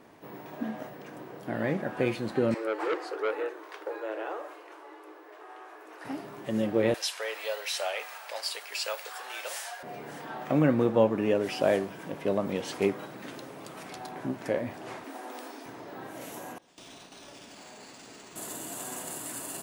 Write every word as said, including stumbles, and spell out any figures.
All right, our patient's doing red wood, so go ahead and pull that out. Okay. And then go ahead and spray the other side. Don't stick yourself with the needle. I'm going to move over to the other side if you'll let me escape. Okay.